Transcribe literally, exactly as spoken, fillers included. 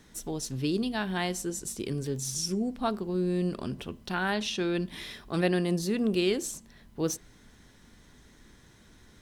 Wo es weniger heiß ist, ist die Insel super grün und total schön. Und wenn du in den Süden gehst, wo es